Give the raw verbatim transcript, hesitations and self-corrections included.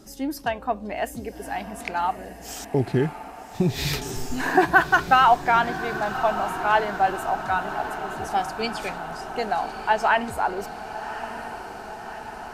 Streams reinkommt, mir Essen gibt, ist eigentlich ein Sklave. Okay. War auch gar nicht wegen meinem Freund in Australien, weil das auch gar nicht alles ist. Das war das Greenscreen House. Genau, also eigentlich ist alles.